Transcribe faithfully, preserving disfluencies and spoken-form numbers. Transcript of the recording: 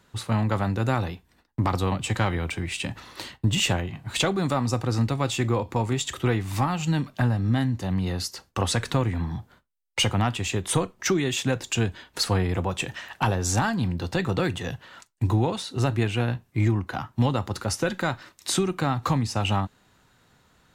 swoją gawędę dalej. Bardzo ciekawie oczywiście. Dzisiaj chciałbym wam zaprezentować jego opowieść, której ważnym elementem jest prosektorium. Przekonacie się, co czuje śledczy w swojej robocie. Ale zanim do tego dojdzie, głos zabierze Julka, młoda podcasterka, córka komisarza